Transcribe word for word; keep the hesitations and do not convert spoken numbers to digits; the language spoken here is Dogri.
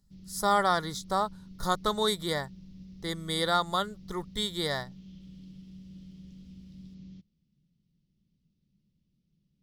साढ़ा रिश्ता खतम होई गेआ ऐ ते मेरा मन त्रुट्टी गेआ ऐ।